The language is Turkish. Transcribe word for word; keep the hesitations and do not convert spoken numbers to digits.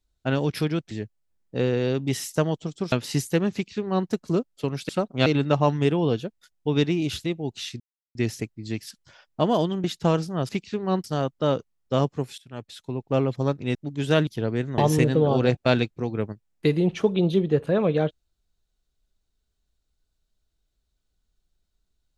Hani o çocuğu diyecek. Ee, bir sistem oturtur. Yani sistemin fikri mantıklı. Sonuçta yani elinde ham veri olacak. O veriyi işleyip o kişiyi destekleyeceksin. Ama onun bir tarzını az. Fikri mantığını hatta daha profesyonel psikologlarla falan ilet. Bu güzel fikir, haberin olsun. Anladım Senin o abi. rehberlik programın. Dediğin çok ince bir detay ama